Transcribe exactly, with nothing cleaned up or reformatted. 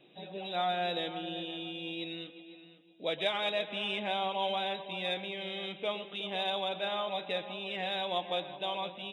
العالمين وجعل فيها رواسي من فوقها وبارك فيها وقدر فيها